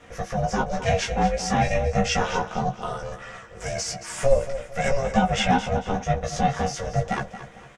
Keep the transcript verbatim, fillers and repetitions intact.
fulfills obligation by reciting the shahakal on this foot. V'hemu dav shachal contract b'soy chasul b'dat.